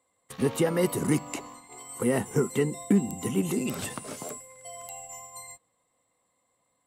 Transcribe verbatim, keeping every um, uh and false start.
Nødt jeg med et rykk, for jeg hørte en underlig lyd.